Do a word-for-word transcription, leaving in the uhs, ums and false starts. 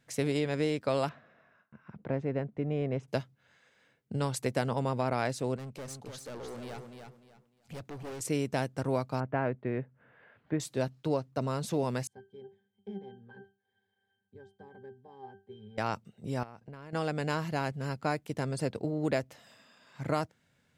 Viime viikolla presidentti Niinistö nosti tämän omavaraisuuden keskusteluun ja, ja puhui siitä, että ruokaa täytyy pystyä tuottamaan Suomessakin enemmän, jos tarve vaatii. Ja, ja näin olemme nähdään, että nämä kaikki tämmöiset uudet rat